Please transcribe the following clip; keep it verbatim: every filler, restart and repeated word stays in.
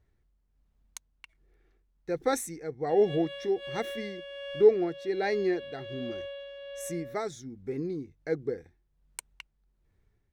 Teƒe si eʋuawo ho tso hafi ɖo ŋɔtie lae nye Dahume si va zu Beni egbe.